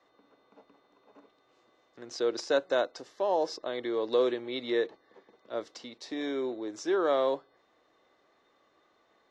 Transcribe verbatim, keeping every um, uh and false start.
And so to set that to false, I can do a load immediate of T two with zero,